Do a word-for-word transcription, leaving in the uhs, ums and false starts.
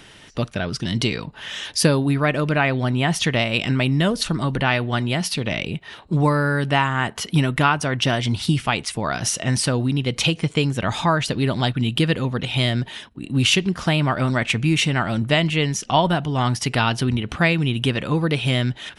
book that I was going to do. So we read Obadiah one yesterday, and my notes from Obadiah one yesterday were that, you know, God's our judge and he fights for us. And so we need to take the things that are harsh, that we don't like, we need to give it over to him. We, we shouldn't claim our own retribution, our own vengeance. All that belongs to God. So we need to pray. We need to give it over to him